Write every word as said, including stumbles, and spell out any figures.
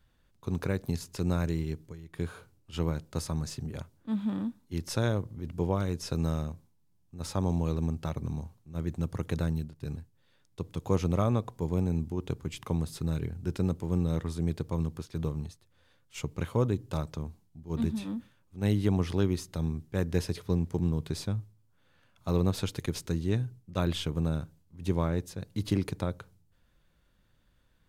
конкретні сценарії, по яких живе та сама сім'я. Угу. І це відбувається на, на самому елементарному, навіть на прокиданні дитини. Тобто кожен ранок повинен бути по чіткому сценарію. Дитина повинна розуміти певну послідовність, що приходить тато, будить, угу. в неї є можливість там п'ять-десять хвилин помнутися, але вона все ж таки встає, далі вона вдівається, і тільки так.